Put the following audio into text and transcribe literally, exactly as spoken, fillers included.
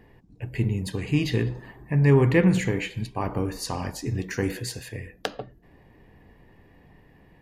Opinions were heated, and there were demonstrations by both sides in the Dreyfus Affair.